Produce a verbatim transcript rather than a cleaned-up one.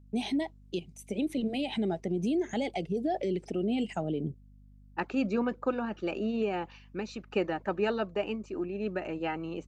ان احنا يعني تسعين في المية احنا معتمدين على الاجهزه الالكترونيه اللي حوالينا. اكيد يومك كله هتلاقيه ماشي بكده. طب يلا ابدا انتي قولي لي بقى، يعني